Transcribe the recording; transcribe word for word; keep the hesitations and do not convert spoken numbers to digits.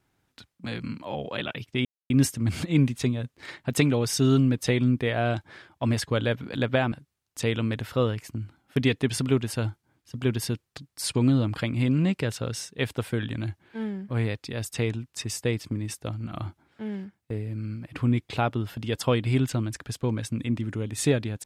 Øhm, og, eller ikke det eneste, men en af de ting, jeg har tænkt over siden med talen, det er, om jeg skulle lade, lade være med at tale om Mette Frederiksen. Fordi at det, så blev det så så blev det så svunget omkring hende, ikke? Altså også efterfølgende. Mm. Og at jeg talte til statsministeren, og mm. øhm, at hun ikke klappede. Fordi jeg tror i det hele taget, man skal passe på med at sådan individualisere de her